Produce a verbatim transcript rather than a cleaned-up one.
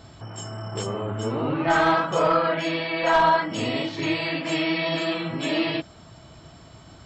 করুণা করিয়া নিশিদিন